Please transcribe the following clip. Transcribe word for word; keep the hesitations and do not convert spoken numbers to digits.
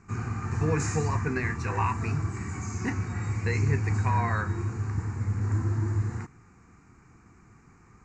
Boys pull up in their jalopy. They hit the car.